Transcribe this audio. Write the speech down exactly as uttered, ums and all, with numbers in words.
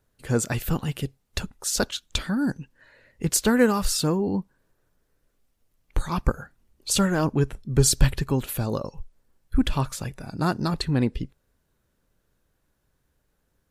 because I felt like it took such a turn. It started off so proper. Started out with bespectacled fellow. Who talks like that? Not not too many people.